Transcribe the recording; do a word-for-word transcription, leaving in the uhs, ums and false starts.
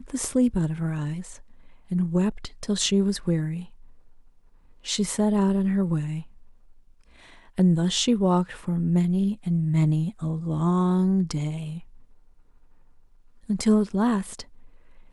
the sleep out of her eyes and wept till she was weary. She set out on her way, and thus she walked for many and many a long day, until at last